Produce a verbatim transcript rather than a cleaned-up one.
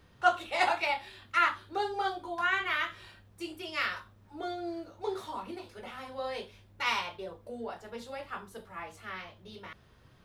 โอเคโอเคอ่ะมึงมึงกูว่านะจริงๆอ่ะมึงมึงขอที่ไหนก็ได้เว้ยแต่เดี๋ยวกูอ่ะจะไปช่วยทำเซอร์ไพรส์ให้ดีไหม